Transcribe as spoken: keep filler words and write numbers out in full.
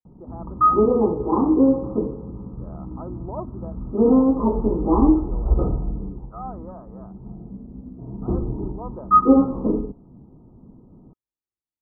To happen. You're gonna jump it. Yeah, I love that. You're touching jump. Oh yeah, yeah. I absolutely love that.